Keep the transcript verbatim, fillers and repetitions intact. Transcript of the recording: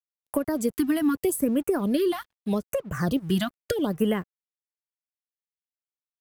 ଲୋକଟା ଯେତେବେଳେ ମତେ ସେମିତି ଅନେଇଲା ମତେ ଭାରି ବିରକ୍ତ ଲାଗିଲା।